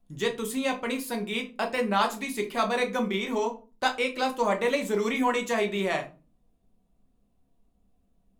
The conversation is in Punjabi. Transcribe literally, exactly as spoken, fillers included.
ਜੇ ਤੁਸੀਂ ਆਪਣੀ ਸੰਗੀਤ ਅਤੇ ਨਾਚ ਦੀ ਸਿੱਖਿਆ ਬਾਰੇ ਗੰਭੀਰ ਹੋ, ਤਾਂ ਇਹ ਕਲਾਸ ਤੁਹਾਡੇ ਲਈ ਜ਼ਰੂਰੀ ਹੋਣੀ ਚਾਹੀਦੀ ਹੈ।